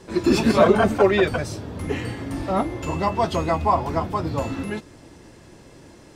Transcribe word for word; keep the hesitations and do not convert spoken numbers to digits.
Pour lui, les fesses. Hein? Tu regardes pas, tu regardes pas, regarde pas dedans.